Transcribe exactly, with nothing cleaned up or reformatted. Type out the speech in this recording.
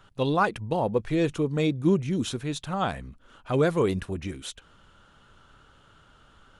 The light Bob appears to have made good use of his time, however introduced.